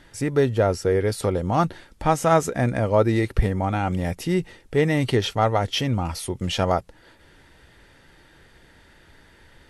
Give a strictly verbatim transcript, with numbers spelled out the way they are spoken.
به جزایر سلیمان پس از انعقاد یک پیمان امنیتی بین این کشور و چین محسوب می شود.